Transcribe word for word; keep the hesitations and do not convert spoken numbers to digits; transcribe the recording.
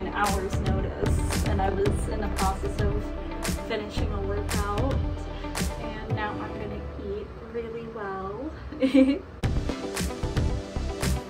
an hour's notice, and I was in the process of finishing a workout, and now I'm gonna eat really well.